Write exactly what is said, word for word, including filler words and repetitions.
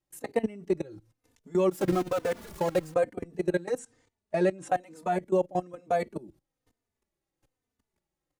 second integral. We also remember that cot x by two integral is ln sin x by two upon one by two.